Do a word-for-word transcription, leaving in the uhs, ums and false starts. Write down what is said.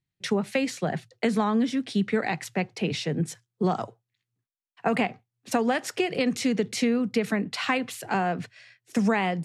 to a facelift as long as you keep your expectations low. Okay, so let's get into the two different types of threads